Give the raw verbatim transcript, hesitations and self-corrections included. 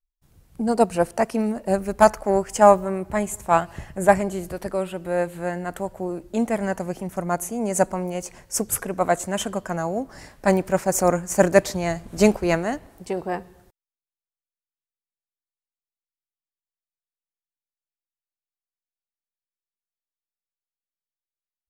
No dobrze, w takim wypadku chciałabym Państwa zachęcić do tego, żeby w natłoku internetowych informacji nie zapomnieć subskrybować naszego kanału. Pani profesor, serdecznie dziękujemy. Dziękuję.